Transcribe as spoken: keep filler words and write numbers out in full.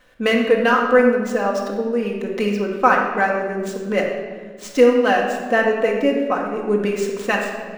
Men could not bring themselves to believe that these would fight rather than submit, still less that if they did fight it would be successful.